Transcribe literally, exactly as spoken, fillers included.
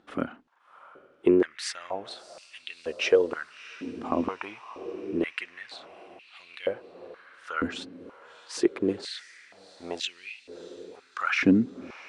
in themselves and in their children, poverty, nakedness, hunger, thirst, sickness, misery, oppression,